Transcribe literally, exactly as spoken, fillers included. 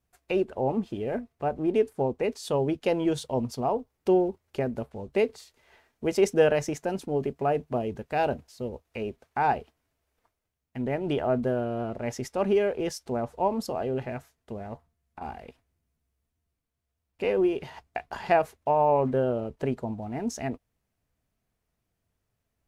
eight ohm here, but we need voltage, so we can use Ohm's law to get the voltage, which is the resistance multiplied by the current, so eight I. And then the other resistor here is twelve ohm, so I will have twelve I. Okay, we have all the three components, and